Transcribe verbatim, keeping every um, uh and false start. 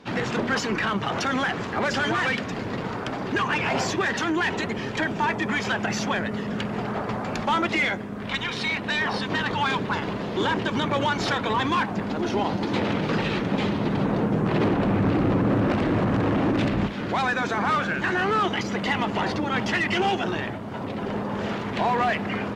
There's the prison compound. Turn left. Now, turn left. Wait. No, I, I swear, turn left. Turn five degrees left, I swear it. Bombardier, can you see it there? Synthetic oil plant. Left of number one circle. I marked it. I was wrong. Wally, those are houses. No, no, no. That's the camouflage. Do what I tell you. Get over there. All right.